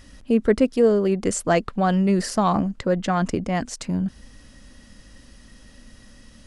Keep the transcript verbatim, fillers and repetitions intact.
He particularly disliked one new song to a jaunty dance tune.